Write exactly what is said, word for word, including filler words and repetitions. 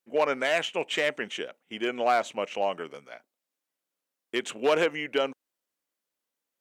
won a national championship. He didn't last much longer than that. It's what have you done